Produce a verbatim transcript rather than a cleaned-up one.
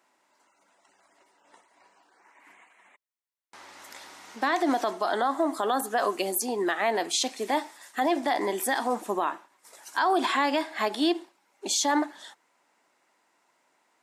بعد ما طبقناهم خلاص بقوا جاهزين معانا بالشكل ده، هنبدأ نلزقهم في بعض. اول حاجة هجيب الشمع